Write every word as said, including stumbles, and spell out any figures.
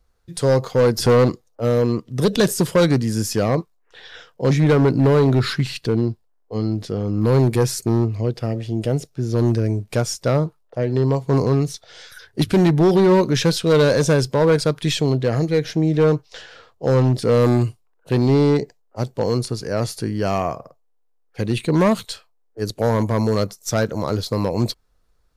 Talk heute. Ähm, drittletzte Folge dieses Jahr. Und wieder mit neuen Geschichten und äh, neuen Gästen. Heute habe ich einen ganz besonderen Gast da, Teilnehmer von uns. Ich bin Liborio, Geschäftsführer der S A S Bauwerksabdichtung und der Handwerksschmiede. Und ähm, René hat bei uns das erste Jahr fertig gemacht. Jetzt brauchen wir ein paar Monate Zeit, um alles nochmal umzusetzen.